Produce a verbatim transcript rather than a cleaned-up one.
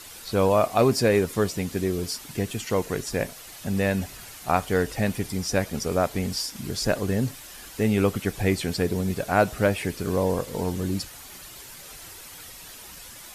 So uh, I would say the first thing to do is get your stroke rate set, and then after ten fifteen seconds of that being you're settled in, then you look at your pacer and say, do we need to add pressure to the rower or release